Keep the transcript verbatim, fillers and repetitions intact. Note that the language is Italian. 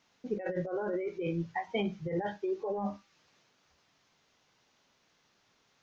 verifica del valore dei beni ai sensi dell'art.